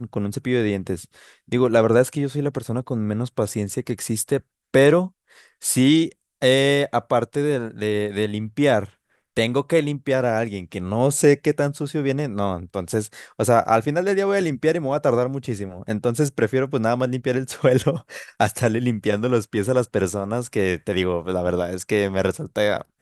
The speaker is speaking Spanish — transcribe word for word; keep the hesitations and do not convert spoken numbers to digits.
con un cepillo de dientes. Digo, la verdad es que yo soy la persona con menos paciencia que existe, pero sí, eh, aparte de, de, de limpiar, tengo que limpiar a alguien que no sé qué tan sucio viene. No, entonces, o sea, al final del día voy a limpiar y me voy a tardar muchísimo. Entonces prefiero pues nada más limpiar el suelo a estarle limpiando los pies a las personas que te digo, la verdad es que me resulta.